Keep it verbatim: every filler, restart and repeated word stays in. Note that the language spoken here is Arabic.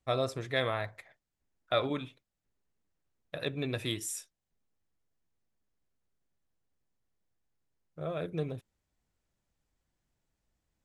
خلاص مش جاي معاك. اقول ابن النفيس. اه ابن النفيس.